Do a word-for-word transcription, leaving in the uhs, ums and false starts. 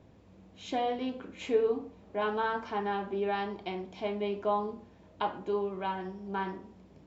Shirley Chew Rama Kannabiran and Temenggong Abdul Rahman